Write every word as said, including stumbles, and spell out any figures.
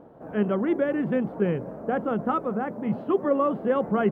And the rebate is instant. That's on top of Acme's super low sale price.